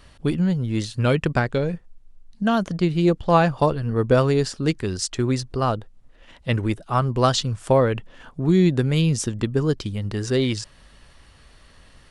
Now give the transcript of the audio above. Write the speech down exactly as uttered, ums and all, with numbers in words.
Whitman used no tobacco, neither did he apply hot and rebellious liquors to his blood, and with unblushing forehead wooed the means of debility and disease.